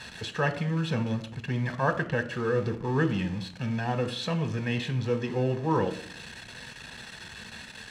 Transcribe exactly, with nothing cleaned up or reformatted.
a striking resemblance between the architecture of the Peruvians and that of some of the nations of the Old World.